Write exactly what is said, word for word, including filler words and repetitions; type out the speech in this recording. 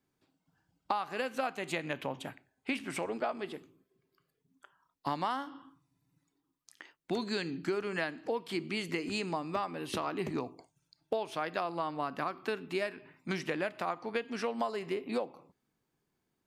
Ahiret zaten cennet olacak. Hiçbir sorun kalmayacak. Ama bugün görünen o ki bizde iman ve amel-i salih yok. Olsaydı Allah'ın vaadi haktır. Diğer müjdeler tahakkuk etmiş olmalıydı. Yok.